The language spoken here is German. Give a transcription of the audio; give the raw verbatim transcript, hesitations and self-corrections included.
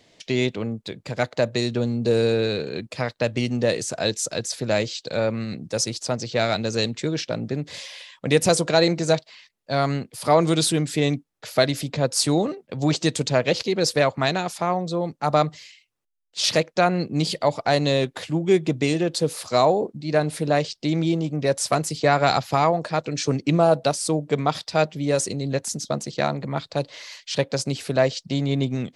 steht und charakterbildende, charakterbildender ist als, als vielleicht, ähm, dass ich zwanzig Jahre an derselben Tür gestanden bin. Und jetzt hast du gerade eben gesagt, ähm, Frauen würdest du empfehlen, Qualifikation, wo ich dir total recht gebe, es wäre auch meine Erfahrung so, aber schreckt dann nicht auch eine kluge, gebildete Frau, die dann vielleicht demjenigen, der zwanzig Jahre Erfahrung hat und schon immer das so gemacht hat, wie er es in den letzten zwanzig Jahren gemacht hat, schreckt das nicht vielleicht denjenigen